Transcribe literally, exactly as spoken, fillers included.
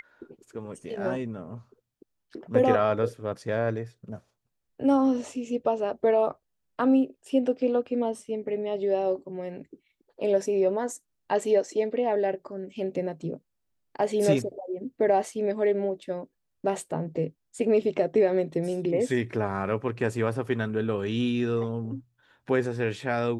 Es como que, Sí, no. ay, no. Me Pero tiraba los parciales. No. no, sí, sí pasa, pero a mí siento que lo que más siempre me ha ayudado como en, en los idiomas ha sido siempre hablar con gente nativa. Así no Sí, sepa bien, pero así mejoré mucho, bastante, significativamente mi inglés. sí, claro, porque así vas afinando el oído. Puedes hacer